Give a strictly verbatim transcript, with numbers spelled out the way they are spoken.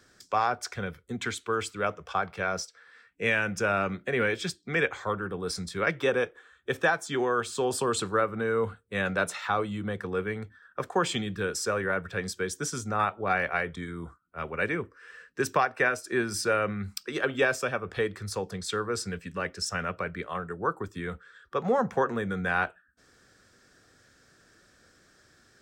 spots kind of interspersed throughout the podcast. And um, anyway, it just made it harder to listen to. I get it. If that's your sole source of revenue and that's how you make a living, of course you need to sell your advertising space. This is not why I do uh, what I do. This podcast is, um, yes, I have a paid consulting service. And if you'd like to sign up, I'd be honored to work with you. But more importantly than that,